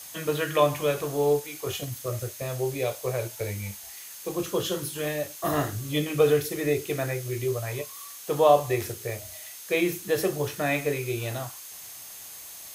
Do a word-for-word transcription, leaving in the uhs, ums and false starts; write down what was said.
Budget launch हुआ है तो वो भी क्वेश्चंस बन सकते हैं, वो भी आपको हेल्प करेंगे। तो कुछ क्वेश्चंस जो हैं यूनियन बजट से भी देख के मैंने एक वीडियो बनाई है, तो वो आप देख सकते हैं। कई जैसे घोषणाएं करी गई है ना,